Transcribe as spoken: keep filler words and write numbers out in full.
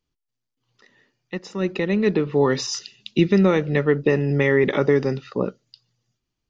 It's like getting a divorce, even though I've never been married other than Flip.